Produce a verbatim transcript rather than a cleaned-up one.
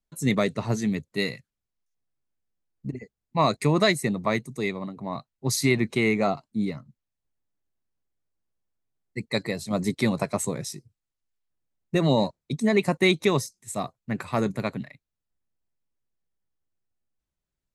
月にバイト始めて、で、まあ、兄弟生のバイトといえば、なんかまあ、教える系がいいやん。せっかくやし、まあ、時給も高そうやし。でも、いきなり家庭教師ってさ、なんかハードル高くない？